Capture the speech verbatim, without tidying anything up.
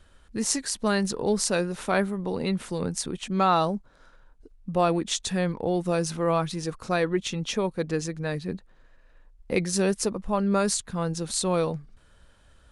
This explains also the favourable influence which marl, by which term all those varieties of clay rich in chalk are designated, exerts upon most kinds of soil.